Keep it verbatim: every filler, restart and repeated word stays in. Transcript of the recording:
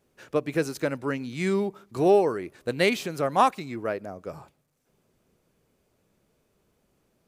but because it's going to bring you glory. The nations are mocking you right now, God.